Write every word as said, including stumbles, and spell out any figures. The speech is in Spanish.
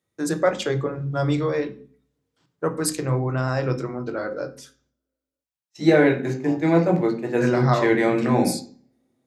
Entonces se parchó ahí con un amigo de él, pero pues que no hubo nada del otro mundo, la verdad. Sí, a ver, es que el tema tampoco es que haya sido Relajado, chévere o no. tranquilos.